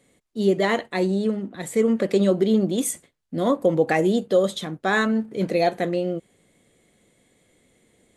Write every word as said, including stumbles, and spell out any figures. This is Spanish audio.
y dar ahí, un, hacer un pequeño brindis, ¿no? Con bocaditos, champán, entregar también